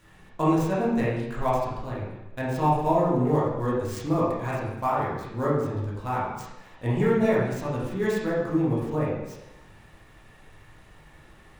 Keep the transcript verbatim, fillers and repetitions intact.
On the seventh day he crossed a plain, and saw far north where the smoke as of fires rose into the clouds, and here and there he saw the fierce red gleam of flames.